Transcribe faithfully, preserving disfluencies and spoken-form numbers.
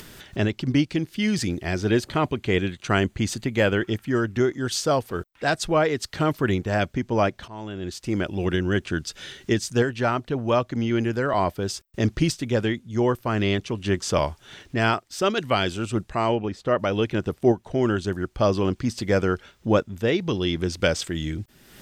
And it can be confusing, as it is complicated to try and piece it together if you're a do-it-yourselfer. That's why it's comforting to have people like Colin and his team at Lord and Richards. It's their job to welcome you into their office and piece together your financial jigsaw. Now, some advisors would probably start by looking at the four corners of your puzzle and piece together what they believe is best for you.